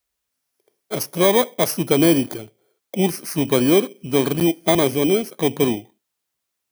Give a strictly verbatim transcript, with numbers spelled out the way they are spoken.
Es troba a Sud-amèrica: curs superior del riu Amazones al Perú.